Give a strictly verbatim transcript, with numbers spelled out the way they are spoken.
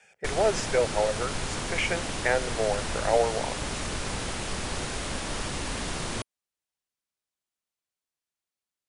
It was still, however, sufficient and more for our wants.